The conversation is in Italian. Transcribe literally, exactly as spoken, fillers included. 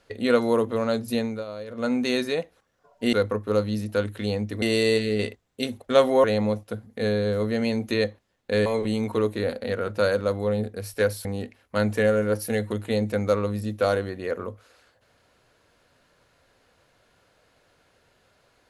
Io lavoro per un'azienda irlandese e è proprio la visita al cliente e, e lavoro remote. Eh, ovviamente è un vincolo che in realtà è il lavoro in- stesso, quindi mantenere la relazione col cliente, andarlo a visitare e vederlo.